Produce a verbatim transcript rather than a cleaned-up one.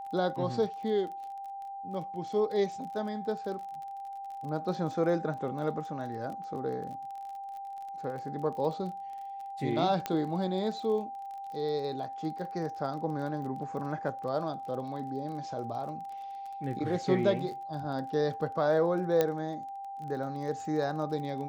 La cosa uh-huh. es que nos puso exactamente a hacer una actuación sobre el trastorno de la personalidad, sobre, sobre ese tipo de cosas. Sí. Y nada, estuvimos en eso. Eh, las chicas que estaban conmigo en el grupo fueron las que actuaron, actuaron muy bien, me salvaron. Me y resulta que, ajá, que después para devolverme de la universidad no tenía con